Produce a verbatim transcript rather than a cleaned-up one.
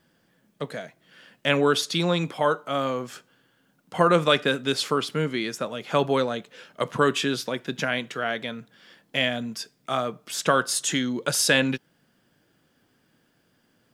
Okay. And we're stealing part of part of like the this first movie is that like Hellboy like approaches like the giant dragon and uh starts to ascend